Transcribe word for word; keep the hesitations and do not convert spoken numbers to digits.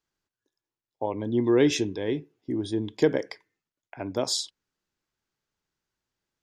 On Enumeration Day he was in Quebec, and thus